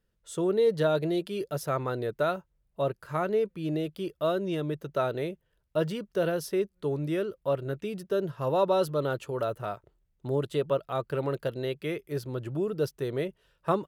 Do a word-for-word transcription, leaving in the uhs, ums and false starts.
सोने जागने की असामान्यता, और खाने पीने की अनियमितता ने, अजीब तरह से, तोंदियल, और नतीजतन हवाबाज़ बना छोड़ा था, मोर्चे पर आक्रमण करने के इस मजबूर दस्ते में, हम